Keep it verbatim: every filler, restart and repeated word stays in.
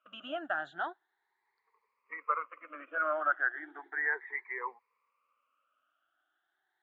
viviendas, ¿no? Sí, parece que me dijeron ahora que aquí en Dumbría sí que